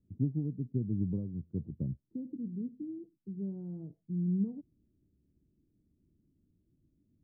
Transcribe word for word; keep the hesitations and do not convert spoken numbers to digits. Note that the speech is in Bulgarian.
Слуховете, че е безобразно скъпо там. Четири души за много